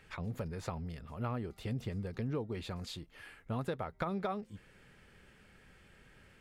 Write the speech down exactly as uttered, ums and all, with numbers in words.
糖粉在上面，让它有甜甜的跟肉桂香气，然后再把刚刚